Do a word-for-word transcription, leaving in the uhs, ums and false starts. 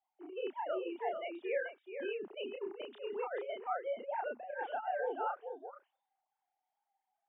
Next year, next year, you think you think you hard it, hard it, you have a better shot.